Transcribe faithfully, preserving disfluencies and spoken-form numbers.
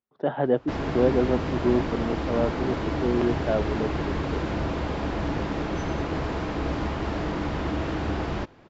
نقطه هدفی که باید ازت عبور کنی و توقع تو تو یه تحولاتی داشته باشه.